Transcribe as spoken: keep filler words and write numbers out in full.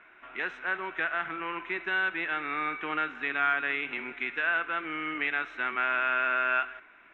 يسألك أهل الكتاب أن تنزل عليهم كتابا من السماء